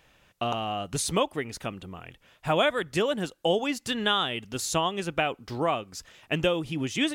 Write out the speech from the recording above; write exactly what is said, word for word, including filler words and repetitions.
Uh, the smoke rings come to mind. However, Dylan has always denied the song is about drugs, and though he was using